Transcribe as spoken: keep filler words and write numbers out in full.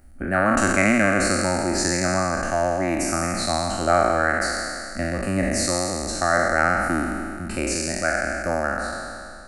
But no one could gain noticeably sitting among the tall reeds humming songs without words, and looking at the soles of his hard brown feet, encased in web and thorns.